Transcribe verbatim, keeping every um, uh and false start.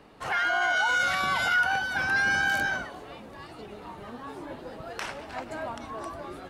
I do want to.